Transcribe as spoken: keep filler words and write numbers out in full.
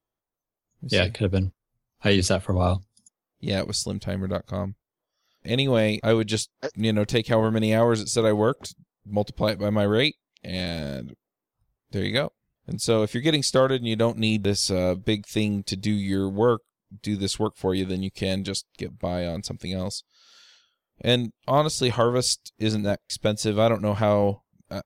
Yeah, see. It could have been. I used that for a while. Yeah, it was slim timer dot com. Anyway, I would just, you know, take however many hours it said I worked, multiply it by my rate, and there you go. And so if you're getting started and you don't need this uh, big thing to do your work, do this work for you, then you can just get by on something else. And honestly, Harvest isn't that expensive. I don't know how, uh,